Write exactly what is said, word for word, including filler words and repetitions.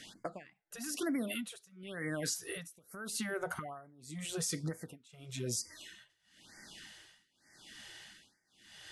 Okay. This is going to be an interesting year. You know, it's, it's the first year of the car, and there's usually significant changes.